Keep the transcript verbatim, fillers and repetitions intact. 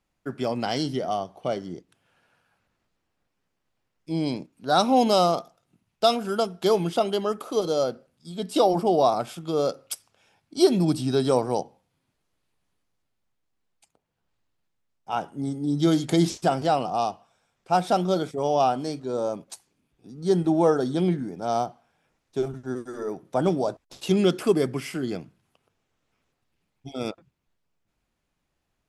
是比较难一些啊，会计。嗯，然后呢，当时呢给我们上这门课的一个教授啊，是个印度籍的教授啊，你你就可以想象了啊，他上课的时候啊，那个印度味儿的英语呢，就是反正我听着特别不适应。嗯，